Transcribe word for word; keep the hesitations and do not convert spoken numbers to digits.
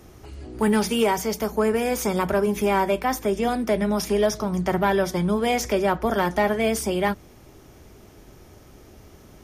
Buenos días. Este jueves en la provincia de Castellón tenemos cielos con intervalos de nubes que ya por la tarde se irán